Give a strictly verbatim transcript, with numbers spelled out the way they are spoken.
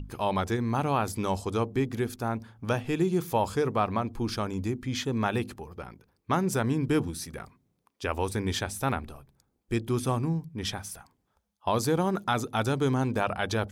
که آمده مرا از ناخدا بگرفتند و هله فاخر بر من پوشانیده پیش ملک بردند. من زمین ببوسیدم. جواز نشستنم داد. به دو زانو نشستم. حاضران از ادب من در عجب